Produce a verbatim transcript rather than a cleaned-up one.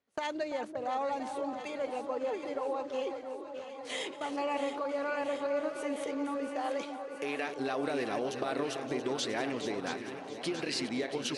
pasando y el pelado lanzó un tiro y recogió el tiro aquí. Cuando la recogieron, la recogieron sin signo vitales. Era Laura de la Hoz Barros, de doce años de edad, quien residía con su